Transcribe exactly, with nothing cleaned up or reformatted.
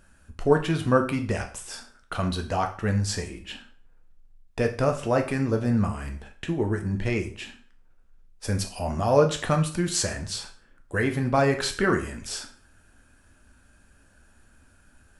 Porch's murky depths comes a doctrine sage, that doth liken living mind to a written page. Since all knowledge comes through sense, graven by experience,